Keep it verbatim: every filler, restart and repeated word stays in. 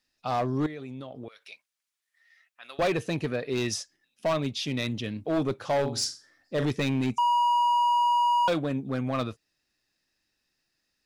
are really not working. And the way to think of it is finely tuned engine, all the cogs, everything needs when when one of the